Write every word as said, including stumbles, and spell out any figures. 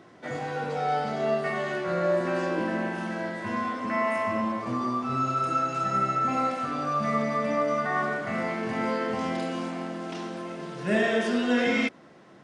There's a lady